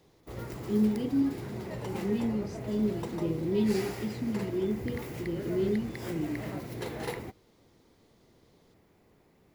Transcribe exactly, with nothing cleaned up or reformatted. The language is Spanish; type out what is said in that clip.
En ritmos armenios taños de Armenia es una variante de armenio oriental.